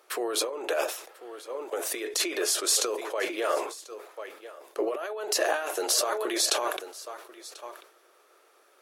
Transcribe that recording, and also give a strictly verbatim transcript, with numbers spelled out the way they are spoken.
for his own death when Theaetetus was still quite young. But when I went to Athens, Socrates talked